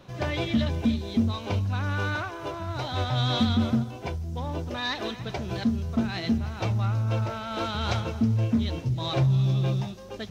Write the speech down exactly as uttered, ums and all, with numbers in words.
ใจละสีสองขาបងស្នេហ៍អូនពិតណាស់ប្រែសាវ៉ា